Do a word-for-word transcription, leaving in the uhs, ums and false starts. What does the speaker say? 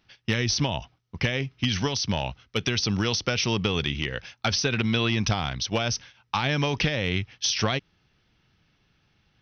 Yeah, he's small. Okay? He's real small, but there's some real special ability here. I've said it a million times. Wes, I am okay strike